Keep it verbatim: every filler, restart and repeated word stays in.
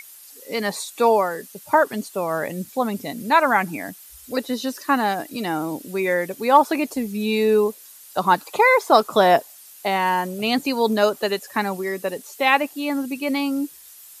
in a store, department store in Flemington, not around here, which is just kind of, you know, weird. We also get to view the Haunted Carousel clip, and Nancy will note that it's kind of weird that it's staticky in the beginning.